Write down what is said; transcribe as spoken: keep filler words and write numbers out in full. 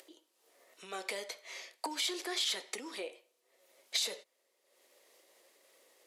मगध कौशल का शत्रु है।